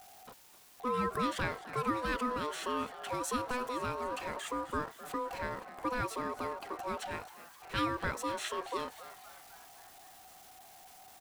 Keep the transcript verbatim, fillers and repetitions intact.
日会上，各种亚洲美食呈现当地的农场蔬果、枫糖、葡萄酒等土特产，还有保健食品。